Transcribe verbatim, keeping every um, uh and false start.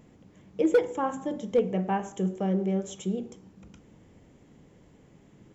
is it faster to take the bus to Fernvale Street?